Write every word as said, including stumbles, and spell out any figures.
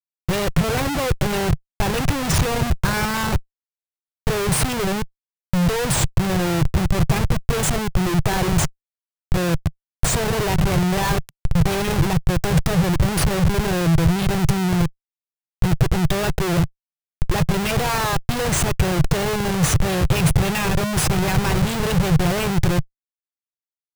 Eh, Rolando, eh, también televisión ha producido dos eh, importantes piezas documentales eh, sobre la realidad de las protestas del once de julio del dos mil veintiuno en toda Cuba. La primera pieza que ustedes eh, estrenaron se llama Libres desde adentro,